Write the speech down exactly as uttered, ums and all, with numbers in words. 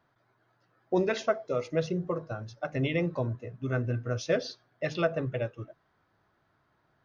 Un dels factors més importants a tenir en compte durant el procés és la temperatura.